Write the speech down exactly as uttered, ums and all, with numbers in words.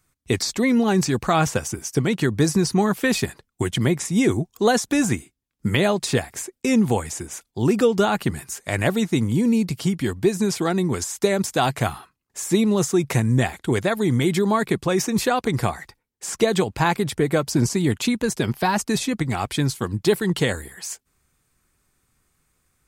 It streamlines your processes to make your business more efficient, which makes you less busy. Mail checks, invoices, legal documents, and everything you need to keep your business running with Stamps dot com. Seamlessly connect with every major marketplace and shopping cart. Schedule package pickups and see your cheapest and fastest shipping options from different carriers.